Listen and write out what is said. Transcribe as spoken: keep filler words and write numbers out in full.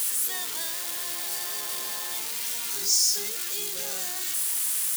Berseibah